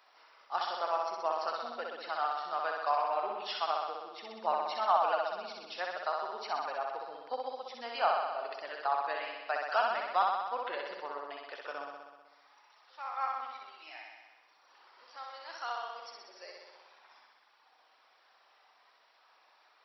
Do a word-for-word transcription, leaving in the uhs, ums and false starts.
Աշխատավարձի բարձրացում պետության արդյունավետ կառավարում, իշխանապողություն, բարության ավելացումից մինչև մտածողության վերափոխում, փոփոխությունների ակնկալիքները տարբեր էին, բայց կար մեկ բան, որ գրեթե բոլորն էին կրկնում։ Խաղաղություն միայն։ Ամենը խաղաղություն կզեր։